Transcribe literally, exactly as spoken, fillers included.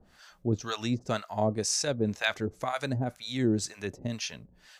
was released on August seventh after five and a half years in detention,